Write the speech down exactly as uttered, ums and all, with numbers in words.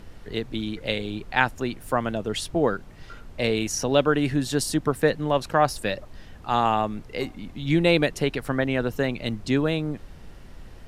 it be a athlete from another sport, a celebrity who's just super fit and loves CrossFit. Um, it, you name it, take it from any other thing, and doing